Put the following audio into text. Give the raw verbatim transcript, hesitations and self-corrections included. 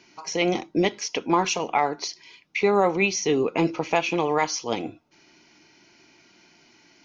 Boxing, mixed martial arts, puroresu and professional wrestling.